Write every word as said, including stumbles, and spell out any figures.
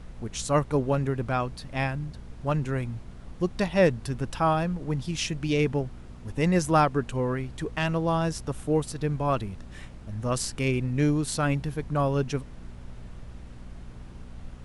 which Sarka wondered about and, wondering, looked ahead to the time when he should be able, within his laboratory, to analyze the force it embodied, and thus gain new scientific knowledge of